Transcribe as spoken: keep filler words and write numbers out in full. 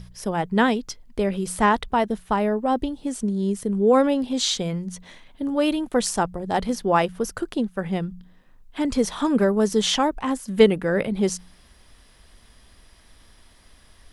So at night, there he sat by the fire rubbing his knees and warming his shins and waiting for supper that his wife was cooking for him. And his hunger was as sharp as vinegar and his